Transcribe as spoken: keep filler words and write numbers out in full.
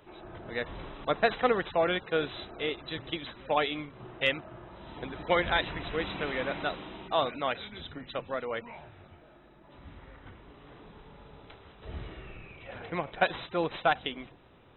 Okay. My pet's kind of retarded because it just keeps fighting him and it won't actually switch. There we go. That, that, oh, nice. Screwed up right away. My pet's still attacking.